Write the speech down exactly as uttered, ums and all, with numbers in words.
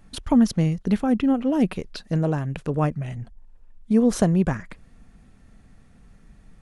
Just promise me that if I do not like it in the land of the white men, you will send me back.